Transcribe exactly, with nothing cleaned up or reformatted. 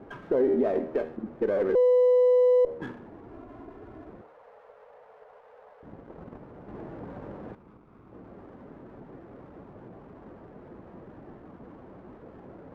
So yeah, just get over it.